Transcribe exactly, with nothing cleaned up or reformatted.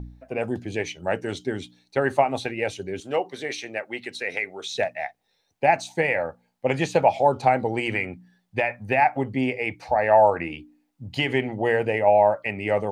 at every position, right? There's, there's Terry Fontenot said it yesterday. There's no position that we could say, hey, we're set at. That's fair, but I just have a hard time believing that that would be a priority given where they are and the other